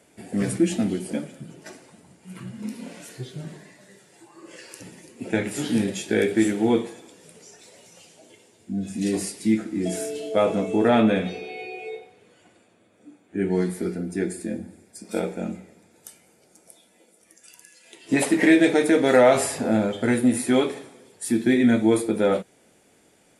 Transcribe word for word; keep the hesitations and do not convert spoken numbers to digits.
Меня слышно будет, нет? Слышно. Итак, читаю перевод. Здесь стих из Падма-Пураны. Приводится в этом тексте цитата. Если преданный хотя бы раз произнесет святое имя Господа,